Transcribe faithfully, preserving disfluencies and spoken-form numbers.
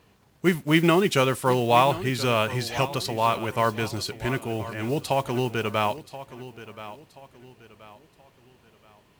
We've we've known each other for a little while. He's uh he's helped us a lot with our business at Pinnacle, and we'll talk a little bit about